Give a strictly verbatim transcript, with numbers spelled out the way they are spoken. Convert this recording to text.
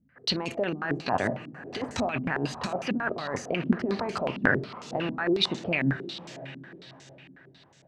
to make their lives better. This podcast talks about art and contemporary culture and why we should care.